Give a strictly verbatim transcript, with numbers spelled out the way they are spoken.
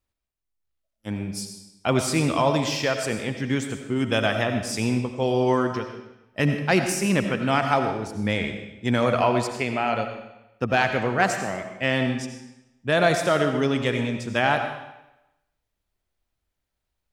And I was seeing all these chefs and introduced to food that I hadn't seen before. Just, and I'd seen it, but not how it was made. You know, it always came out of the back of a restaurant. And then I started really getting into that.